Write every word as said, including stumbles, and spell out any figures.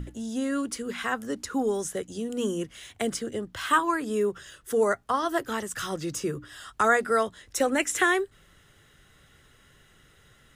you to have the tools that you need and to empower you for all that God has called you to. All right, girl, till next time.